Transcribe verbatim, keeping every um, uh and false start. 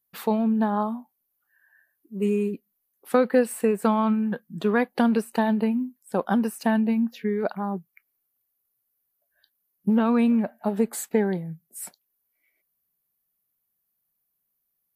form now. The focus is on direct understanding, so understanding through our knowing of experience.